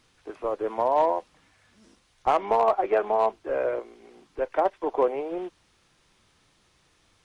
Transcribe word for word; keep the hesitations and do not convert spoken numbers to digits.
اقتصاد ما. اما اگر ما دقت بکنیم